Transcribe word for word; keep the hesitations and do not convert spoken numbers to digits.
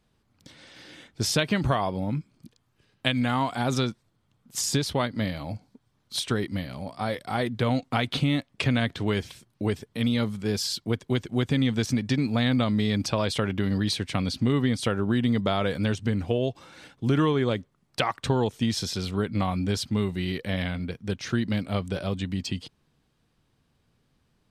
The second problem, and now as a cis white male, straight male, I, I don't I can't connect with with any of this with, with with any of this, and it didn't land on me until I started doing research on this movie and started reading about it. And there's been whole literally like doctoral theses written on this movie and the treatment of the L G B T Q